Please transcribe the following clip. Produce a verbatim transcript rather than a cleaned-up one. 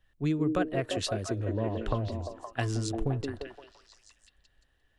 We were but exercising the law upon him, as is appointed.